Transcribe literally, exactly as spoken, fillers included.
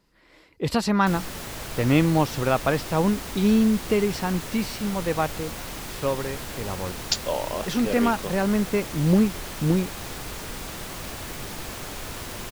Esta semana tenemos sobre la palestra un interesantísimo debate sobre el aborto. Oh, es un tema rico. realmente muy, muy